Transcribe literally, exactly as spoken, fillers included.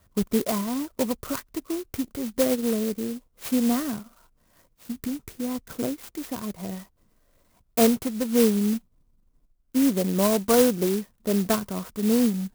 with the air of a practical Petersburg lady, she now, keeping Pierre close beside her, entered the room even more boldly than that afternoon.